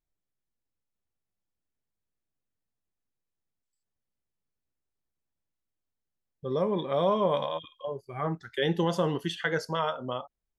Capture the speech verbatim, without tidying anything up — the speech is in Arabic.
لا والله، اه اه اه فهمتك. يعني انتوا مثلا مفيش حاجه اسمها ما